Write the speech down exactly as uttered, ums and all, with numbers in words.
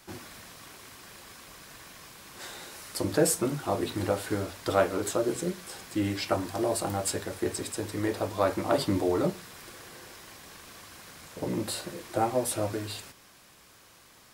Zum Testen habe ich mir dafür drei Hölzer gesägt. Die stammen alle aus einer ca. vierzig Zentimeter breiten Eichenbohle. Und daraus habe ich